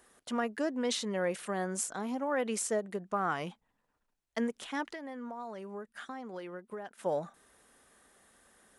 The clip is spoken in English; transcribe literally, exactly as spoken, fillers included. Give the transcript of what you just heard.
To my good missionary friends, I had already said goodbye, and the captain and Molly were kindly regretful.